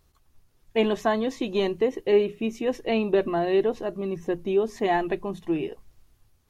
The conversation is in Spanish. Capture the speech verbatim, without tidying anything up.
En los años siguientes edificios e invernaderos administrativos se han reconstruido.